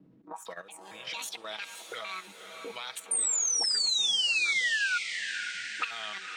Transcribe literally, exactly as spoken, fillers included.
Stars. Just wrapped up last week. Um,